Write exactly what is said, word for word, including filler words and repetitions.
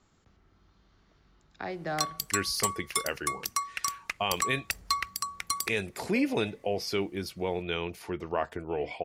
Айдар. There's something for everyone. Um, and and Cleveland also is well known for the Rock and Roll Hall